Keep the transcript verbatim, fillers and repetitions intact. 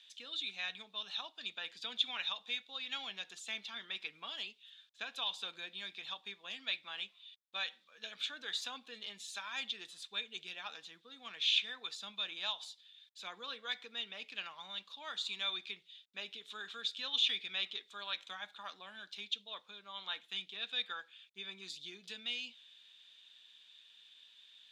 skills you had, you won't be able to help anybody, because don't you want to help people, you know, and at the same time you're making money. So that's also good. You know, you can help people and make money. But I'm sure there's something inside you that's just waiting to get out that you really want to share with somebody else. So I really recommend making an online course. You know, we can make it for, for Skillshare. You can make it for like Thrivecart Learn or Teachable, or put it on like Thinkific, or even use Udemy.